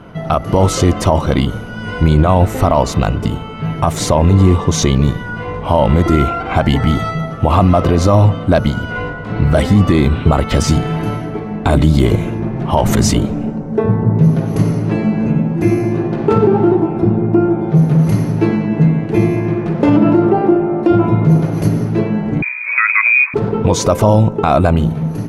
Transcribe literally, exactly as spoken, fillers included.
عباس طاهری، مینا فرازمندی، افسانه حسینی، حامد حبیبی، محمد رضا لبیب، وحید مرکزی، علی حافظی. مصطفی اعلمی،